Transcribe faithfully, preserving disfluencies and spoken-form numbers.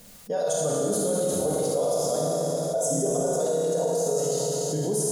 Ja, erstmal grüß euch, ich freue mich da zu sein. Als Liedermacher zeichnet mich aus, dass ich bewusst